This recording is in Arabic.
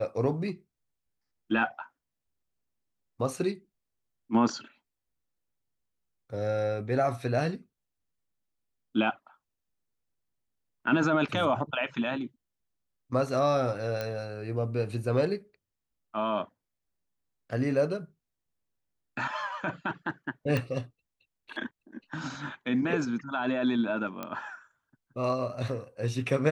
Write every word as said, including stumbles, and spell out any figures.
أوروبي. لا. مصري. مصري. آه بيلعب في الأهلي. لا. انا في زملكاوي، الز... احط لعيب في الاهلي. مثلا آه, آه يبقى ب- في الزمالك. اه. قليل أدب. الناس بتقول عليه قليل الادب. اه. شيكابالا.